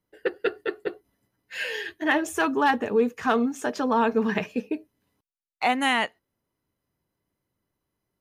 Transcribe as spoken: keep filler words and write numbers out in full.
And I'm so glad that we've come such a long way. And that